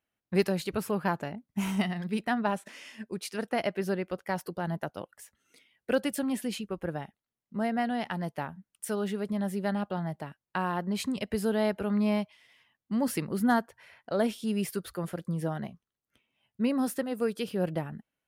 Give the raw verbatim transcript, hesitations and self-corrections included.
Vy to ještě posloucháte? Vítám vás u čtvrté epizody podcastu Planeta Talks. Pro ty, co mě slyší poprvé, moje jméno je Aneta, celoživotně nazývaná Planeta, a dnešní epizoda je pro mě, musím uznat, lehký výstup z komfortní zóny. Mým hostem je Vojtěch Jordán.